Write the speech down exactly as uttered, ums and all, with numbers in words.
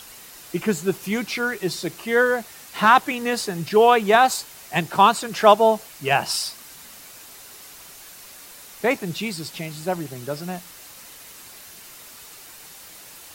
because the future is secure. Happiness and joy, yes. And constant trouble, yes. Faith in Jesus changes everything, doesn't it?